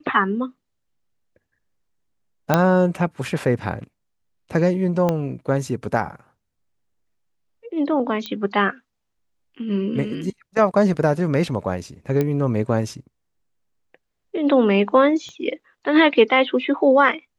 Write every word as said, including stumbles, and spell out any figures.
盘吗？嗯，它不是飞盘，它跟运动关系不大，运动关系不大。没，嗯，要关系不大，就没什么关系，它跟运动没关系。运动没关系，但它也可以带出去户外。